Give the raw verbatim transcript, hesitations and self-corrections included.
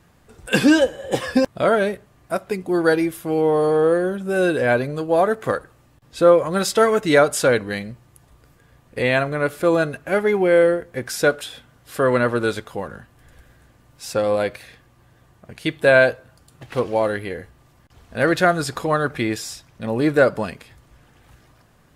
Alright, I think we're ready for the adding the water part. So I'm going to start with the outside ring, and I'm going to fill in everywhere except for whenever there's a corner. So like, I'll keep that, I'll put water here. And every time there's a corner piece, I'm going to leave that blank.